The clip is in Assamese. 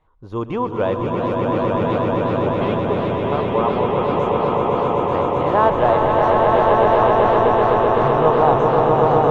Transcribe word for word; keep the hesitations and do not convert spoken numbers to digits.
যদিও ড্ৰাইভিং পৰামৰ্শ